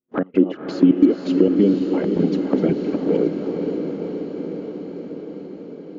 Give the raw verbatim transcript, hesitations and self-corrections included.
Project received Australian Islands Preventative.